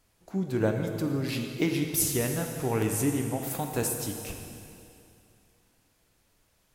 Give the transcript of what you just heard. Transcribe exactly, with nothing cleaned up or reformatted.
Coup de la mythologie égyptienne pour les éléments fantastiques.